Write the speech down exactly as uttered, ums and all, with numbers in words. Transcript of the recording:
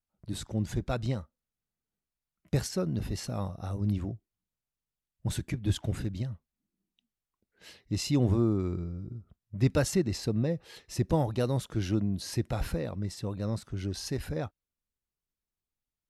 de ce qu'on ne fait pas bien. Personne ne fait ça à haut niveau. On s'occupe de ce qu'on fait bien. Et si on veut dépasser des sommets, c'est pas en regardant ce que je ne sais pas faire, mais c'est en regardant ce que je sais faire.